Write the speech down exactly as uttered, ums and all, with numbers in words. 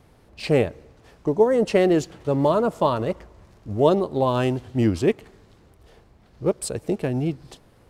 chant. Gregorian chant is the monophonic, one-line music. Whoops, I think I need